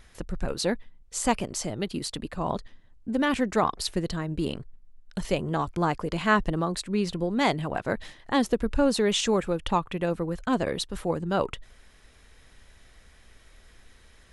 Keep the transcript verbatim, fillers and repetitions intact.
The proposer seconds him, it used to be called. The matter drops for the time being. A thing not likely to happen amongst reasonable men, however, as the proposer is sure to have talked it over with others before the moat.